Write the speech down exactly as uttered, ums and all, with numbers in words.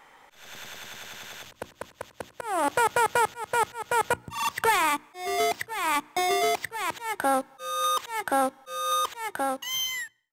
Square, square, square, circle, circle, circle.